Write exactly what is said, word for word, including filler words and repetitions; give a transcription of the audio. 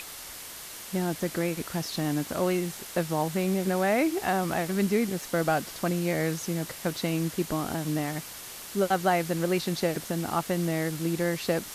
Yeah, that's a great question. It's always evolving in a way. Um, I've been doing this for about twenty years, you know, coaching people on their love lives and relationships and often their leaderships